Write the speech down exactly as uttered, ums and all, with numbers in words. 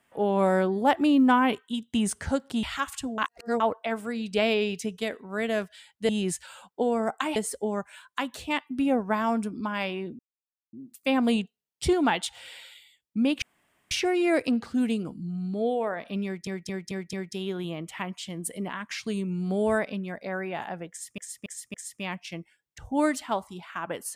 or let me not eat these cookies. I have to go out every day to get rid of these, or I or I can't be around my family too much. Make sure you're including more in your, your, your, your, your daily intentions, and actually more in your area of exp- exp- expansion towards healthy habits.